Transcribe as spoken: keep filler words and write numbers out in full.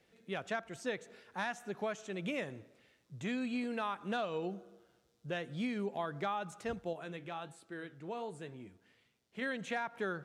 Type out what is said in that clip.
yeah, chapter six, asks the question again, do you not know that you are God's temple and that God's Spirit dwells in you? Here in chapter